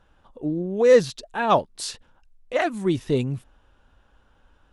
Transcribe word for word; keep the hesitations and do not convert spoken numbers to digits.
whizzed out everything